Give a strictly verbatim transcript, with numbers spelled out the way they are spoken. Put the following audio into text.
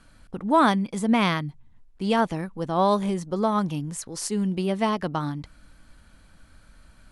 But one is a man. The other, with all his belongings, will soon be a vagabond.